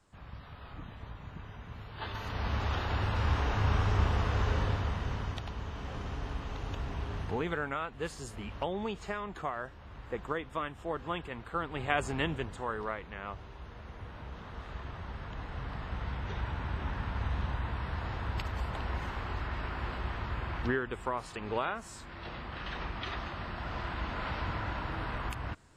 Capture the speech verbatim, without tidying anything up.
Believe it or not, this is the only town car that Grapevine Ford Lincoln currently has in inventory right now. Rear defrosting glass.